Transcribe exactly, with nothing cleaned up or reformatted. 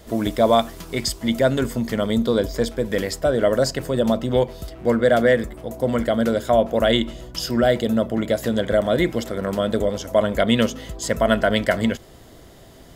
publicaba explicando el funcionamiento del césped del estadio. La verdad es que fue llamativo volver a ver cómo el Camero dejaba por ahí su like en una publicación del Real Madrid, puesto que normalmente cuando se paran caminos, se paran también caminos